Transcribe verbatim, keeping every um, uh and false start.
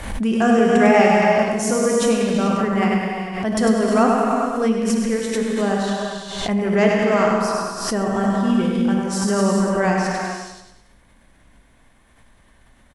The other dragged at the silver chain about her neck until the rough links pierced her flesh, and the red drops fell unheeded on the snow of her breast.